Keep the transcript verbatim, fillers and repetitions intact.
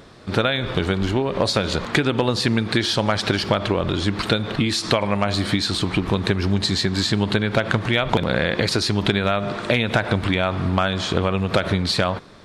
Santarém, depois vem Lisboa, ou seja, cada balanceamento destes são mais três, quatro horas e, portanto, isso torna mais difícil, sobretudo quando temos muitos incêndios em simultâneo ataque ampliado. Esta simultaneidade em ataque ampliado, mais agora no ataque inicial.